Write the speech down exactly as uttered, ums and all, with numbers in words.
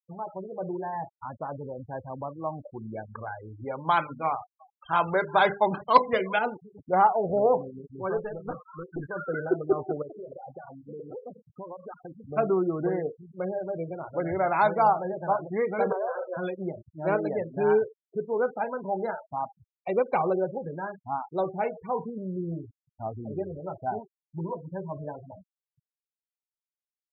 ถึงว่าคนที่มาดูแลอาจารย์เฉลิมชัยธรรมวัฒน์ล่องขุนอย่างไรเฮียมั่นก็ทำเว็บไซต์ของเขาอย่างนั้นนะฮะโอ้โหวันนี้เป็นเป็นต้นตีแล้วมันเอาคุยที่อาจารย์ถ้าดูอยู่นี่ไม่ใช่ไม่ถึงขนาดไม่ถึงขนาดนั้นก็นี่ก็ละเอียดงานละเอียดคือคือตัวเว็บไซต์มันคงเนี่ยไอ้เว็บเก่าเราจะพูดถึงนะเราใช้เท่าที่มีเท่าที่มีเรื่องเหมือนแบบมึงรู้ว่าผมใช้ความพยายามขนาด